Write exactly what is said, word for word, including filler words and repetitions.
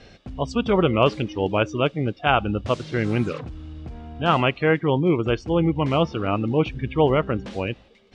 I'll switch over to mouse control by selecting the tab in the puppeteering window. Now my character will move as I slowly move my mouse around the motion control reference point